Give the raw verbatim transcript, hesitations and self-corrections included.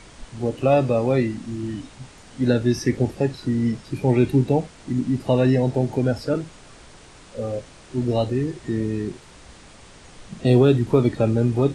Donc là, bah ouais, il, il, il avait ses contrats qui, qui changeaient tout le temps. Il, il travaillait en tant que commercial, euh, au gradé, et, et ouais, du coup, avec la même boîte,